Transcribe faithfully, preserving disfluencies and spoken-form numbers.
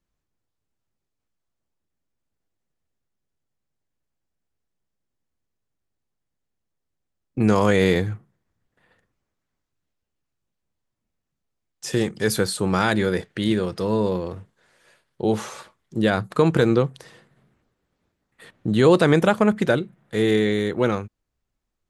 No, eh, sí, eso es sumario, despido, todo. Uf, ya, comprendo. Yo también trabajo en hospital. Eh, bueno.